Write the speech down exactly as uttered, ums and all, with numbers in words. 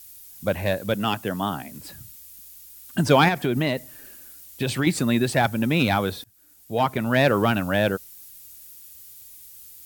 but ha- but not their minds. And so I have to admit, just recently this happened to me. I was walking red or running red or